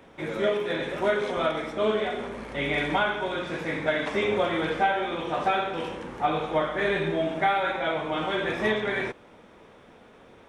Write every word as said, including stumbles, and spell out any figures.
Del esfuerzo de la victoria en el marco del sesenta y cinco aniversario de los asaltos a los cuarteles Moncada y Carlos Manuel de Céspedes.